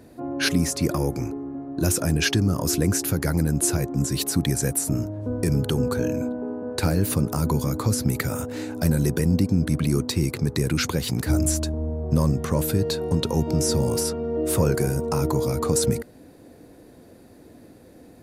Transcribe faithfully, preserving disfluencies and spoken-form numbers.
Schließ die Augen. Lass eine Stimme aus längst vergangenen Zeiten sich zu dir setzen, im Dunkeln. Teil von Agora Cosmica, einer lebendigen Bibliothek, mit der du sprechen kannst. Non-Profit und Open Source. Folge Agora Cosmica.